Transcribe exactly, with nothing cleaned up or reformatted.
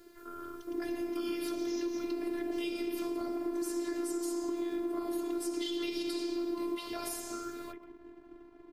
Eine Eheverbindung mit einer engen Verwandten des Kaisers Eulen war für das Geschlecht der Piaster